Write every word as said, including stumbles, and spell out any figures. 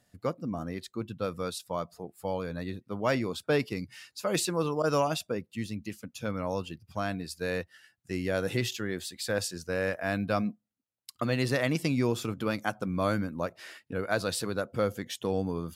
you've got the money, it's good to diversify a portfolio. Now, you, the way you're speaking, it's very similar to the way that I speak, using different terminology. The plan is there, the uh, the history of success is there, and um, I mean, is there anything you're sort of doing at the moment, like, you know, as I said, with that perfect storm of